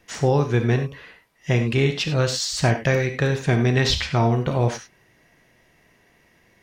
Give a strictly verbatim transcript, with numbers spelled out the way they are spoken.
Four women engage a satirical feminist round of